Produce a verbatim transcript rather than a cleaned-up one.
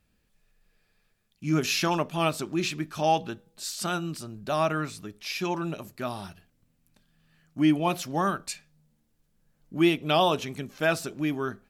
You have shown upon us that we should be called the sons and daughters, the children of God. We once weren't. We acknowledge and confess that we were